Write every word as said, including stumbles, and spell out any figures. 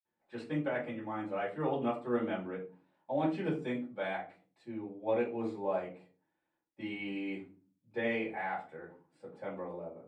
Just think back in your mind's eye. If you're old enough to remember it, I want you to think back to what it was like the day after September eleventh.